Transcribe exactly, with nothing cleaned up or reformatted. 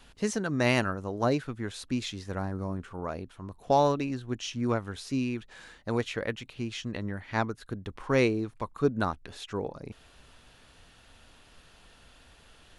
'Tis in a manner the life of your species that I am going to write, from the qualities which you have received, and which your education and your habits could deprave, but could not destroy.